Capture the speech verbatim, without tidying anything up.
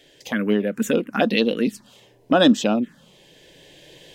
Kind of weird episode. I did, at least. My name's Sean.